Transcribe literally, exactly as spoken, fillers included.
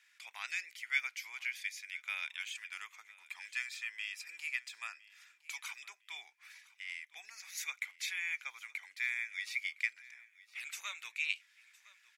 더 많은 기회가 주어질 수 있으니까 열심히 노력하겠고 경쟁심이 생기겠지만 두 감독도 이 뽑는 선수가 겹칠까봐 좀 경쟁 의식이 있겠는데요. 벤투 감독이